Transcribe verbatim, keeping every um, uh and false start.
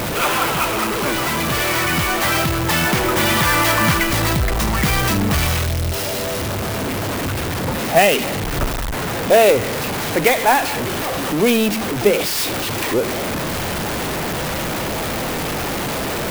Hey, hey, forget that. Read this.